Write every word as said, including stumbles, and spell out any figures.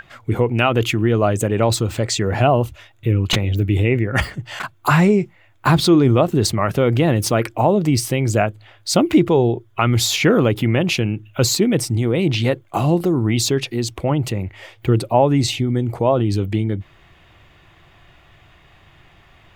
We hope now that you realize that it also affects your health, it'll change the behavior. I absolutely love this, Martha. Again, it's like all of these things that some people, I'm sure, like you mentioned, assume it's New Age, yet all the research is pointing towards all these human qualities of being a